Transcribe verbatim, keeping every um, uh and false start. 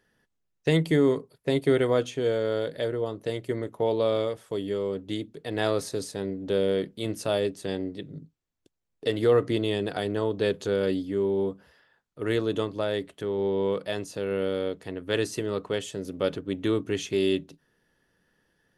Thank you. Thank you very much, uh, everyone. Thank you, Mykola, for your deep analysis and uh, insights and in your opinion. I know that uh, you really don't like to answer uh, kind of very similar questions, but we do appreciate